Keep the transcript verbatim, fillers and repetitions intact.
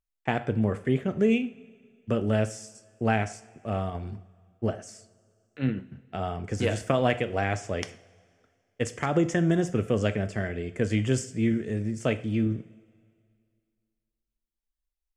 happen more frequently, but less last um, less. Mm. Um, because yeah. it just felt like it lasts like it's probably ten minutes, but it feels like an eternity. Because you just you it's like you